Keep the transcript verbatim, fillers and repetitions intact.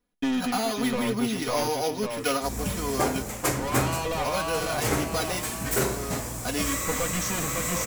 Des, des ah oui, oui, oui, oui, en, en gros tu dois le rapprocher au... Euh, voilà. En fait, euh, il est pas net, euh, allez, faut pas glisser, faut pas glisser.